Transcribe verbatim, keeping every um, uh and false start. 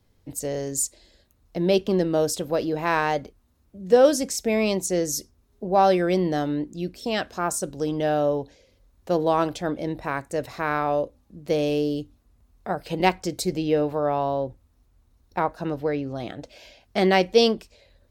and making the most of what you had. Those experiences, while you're in them, you can't possibly know the long-term impact of how they are connected to the overall outcome of where you land. And I think